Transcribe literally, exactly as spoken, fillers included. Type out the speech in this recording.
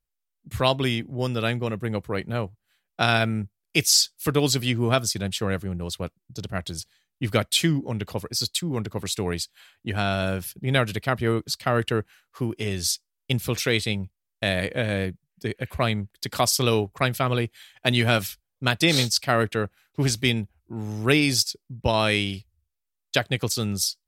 probably one that I'm going to bring up right now. Um, it's, for those of you who haven't seen it, I'm sure everyone knows what The Departed is. You've got two undercover, this is two undercover stories. You have Leonardo DiCaprio's character who is infiltrating uh, uh, the, a crime, the Costello crime family. And you have Matt Damon's character who has been raised by Jack Nicholson's